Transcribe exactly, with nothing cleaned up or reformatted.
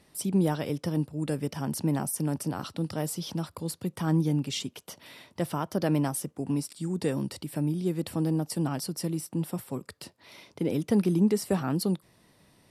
Sieben Jahre älteren Bruder wird Hans Menasse neunzehnhundertachtunddreißig nach Großbritannien geschickt. Der Vater der Menasse-Buben ist Jude und die Familie wird von den Nationalsozialisten verfolgt. Den Eltern gelingt es für Hans und